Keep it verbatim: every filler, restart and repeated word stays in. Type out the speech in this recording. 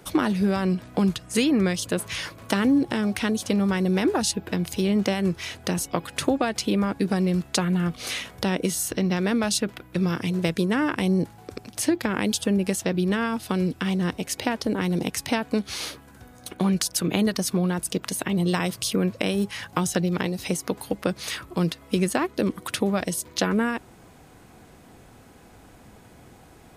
mal hören und sehen möchtest, dann ähm, kann ich dir nur meine Membership empfehlen, denn das Oktober-Thema übernimmt Jana. Da ist in der Membership immer ein Webinar, ein circa einstündiges Webinar von einer Expertin, einem Experten. Und zum Ende des Monats gibt es eine Live-Q und A, außerdem eine Facebook-Gruppe. Und wie gesagt, im Oktober ist Jana